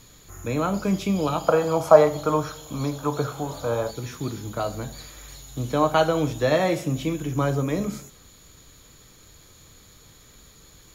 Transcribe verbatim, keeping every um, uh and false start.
Bem lá no cantinho lá, para ele não sair aqui pelos, microperfu é, pelos furos, no caso, né? Então a cada uns dez centímetros mais ou menos,